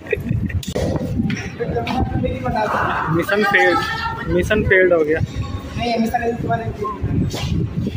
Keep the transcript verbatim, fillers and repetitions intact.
Mission failed mission failed हो गया। नहीं मिशन